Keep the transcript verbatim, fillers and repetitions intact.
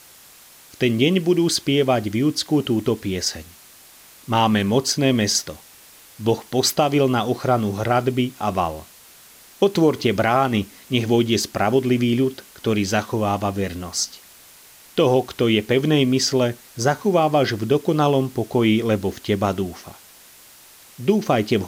V ten deň budú spievať v Judsku túto pieseň. Máme mocné mesto. Boh postavil na ochranu hradby a val. Otvorte brány, nech vojde spravodlivý ľud, ktorý zachováva vernosť. Toho, kto je pevnej mysle, zachovávaš v dokonalom pokoji, lebo v teba dúfa. Dúfajte v